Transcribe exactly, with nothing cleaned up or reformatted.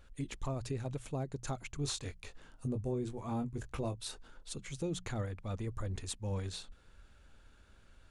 Each party had a flag attached to a stick, and the boys were armed with clubs, such as those carried by the apprentice boys.